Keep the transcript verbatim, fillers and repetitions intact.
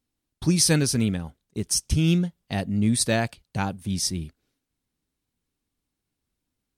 please send us an email. It's team at newstack dot v c.